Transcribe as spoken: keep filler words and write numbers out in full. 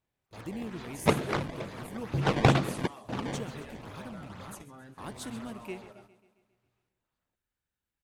பதினேழு வயசு ஆச்சரியமா இருக்கே.